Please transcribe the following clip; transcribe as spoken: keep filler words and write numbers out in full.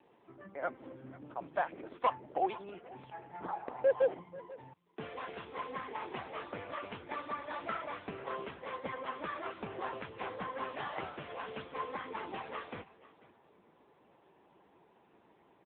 Yep, I'm back as fuck, boy.